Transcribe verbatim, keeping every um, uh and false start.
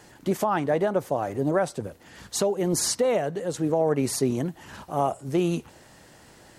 defined, identified, and the rest of it. So instead, as we've already seen, uh, the